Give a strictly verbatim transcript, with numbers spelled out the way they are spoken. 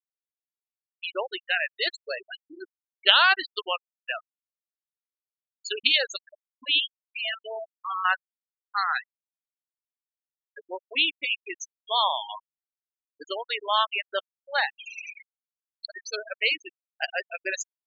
He's only done it this way. God is the one who knows. So he has a complete handle on time. And what we think is long is only long in the flesh. So it's so amazing. I, I, I'm going to